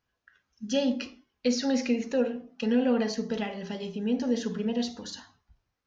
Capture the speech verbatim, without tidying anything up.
Jake es un escritor que no logra superar el fallecimiento de su primera esposa.